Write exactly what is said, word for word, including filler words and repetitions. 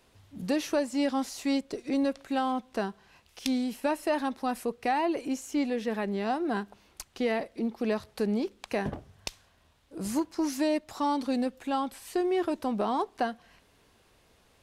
de choisir ensuite une plante qui va faire un point focal, ici le géranium, qui a une couleur tonique. Vous pouvez prendre une plante semi-retombante